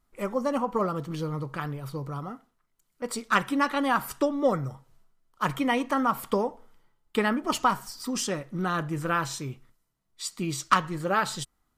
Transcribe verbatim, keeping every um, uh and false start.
Εγώ δεν έχω πρόβλημα με την Blizzard να το κάνει αυτό το πράγμα. Έτσι, αρκεί να κάνει αυτό μόνο. Αρκεί να ήταν αυτό και να μην προσπαθούσε να αντιδράσει στις αντιδράσεις